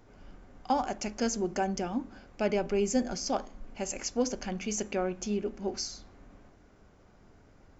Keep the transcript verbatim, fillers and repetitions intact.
all attackers were gunned down, but their brazen assault has exposed the country's security loopholes.